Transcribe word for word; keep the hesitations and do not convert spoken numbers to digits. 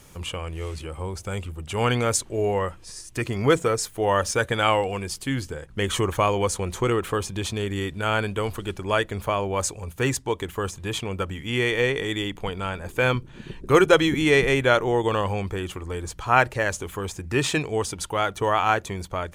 I'm Sean Yoes, your host. Thank you for joining us or sticking with us for our second hour on this Tuesday. Make sure to follow us on Twitter at First Edition eighty-eight point nine, and don't forget to like and follow us on Facebook at First Edition on W E A A eighty-eight point nine F M. Go to W E A A dot org on our homepage for the latest podcast of First Edition, or subscribe to our iTunes podcast.